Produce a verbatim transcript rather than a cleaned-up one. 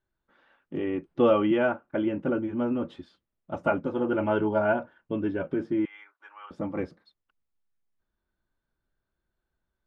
eh, todavía calienta las mismas noches, hasta altas horas de la madrugada, donde ya pues sí, de nuevo están frescas.